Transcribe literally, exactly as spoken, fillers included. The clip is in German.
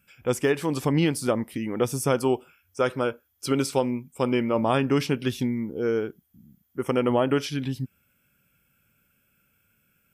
das Geld für unsere Familien zusammenkriegen. Und das ist halt so, sag ich mal, zumindest von von dem normalen durchschnittlichen, äh, von der normalen durchschnittlichen